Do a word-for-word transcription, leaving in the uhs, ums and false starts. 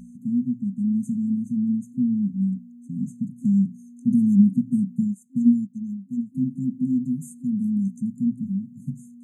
Creo que también sería más o menos como, ¿sabes? Porque realmente pues, pues, para, para el tiempo de ellos, cuando la tratan por